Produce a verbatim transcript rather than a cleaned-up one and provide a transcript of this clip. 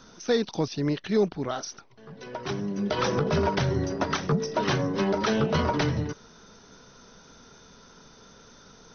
سید قاسمی قیامپور است.